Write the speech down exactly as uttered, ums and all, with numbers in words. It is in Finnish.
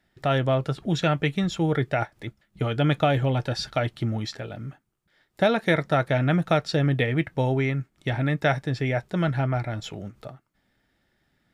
taivaalta useampikin suuri tähti, joita me kaiholla tässä kaikki muistelemme. Tällä kertaa käännämme katseemme David Bowien ja hänen tähtensä jättämän hämärän suuntaan.